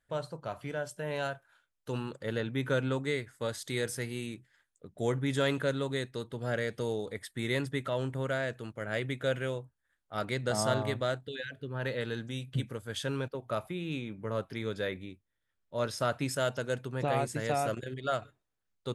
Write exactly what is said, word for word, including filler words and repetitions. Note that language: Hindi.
पास तो काफी रास्ते हैं यार। तुम एलएलबी कर लोगे फर्स्ट ईयर से ही, कोर्ट भी ज्वाइन कर लोगे तो तुम्हारे तो एक्सपीरियंस भी काउंट हो रहा है, तुम पढ़ाई भी कर रहे हो। आगे दस साल के हाँ। बाद तो यार तुम्हारे एलएलबी की प्रोफेशन में तो काफी बढ़ोतरी हो जाएगी। और साथ ही साथ अगर तुम्हें कहीं साथ ही सही साथ। समय मिला तो